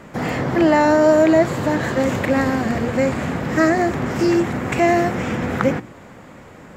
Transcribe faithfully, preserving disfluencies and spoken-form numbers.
לא לשחק כלל והעיקר